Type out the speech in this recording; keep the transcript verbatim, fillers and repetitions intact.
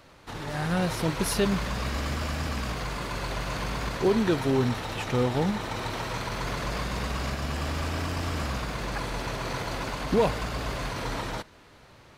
Ja, ist so ein bisschen ungewohnt, die Steuerung. Wow.